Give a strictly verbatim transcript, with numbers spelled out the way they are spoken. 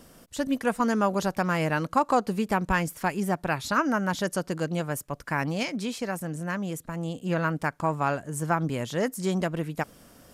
Przed mikrofonem Małgorzata Majeran-Kokot. Witam Państwa i zapraszam na nasze cotygodniowe spotkanie. Dziś razem z nami jest pani Jolanta Kowal z Wambierzyc. Dzień dobry, witam.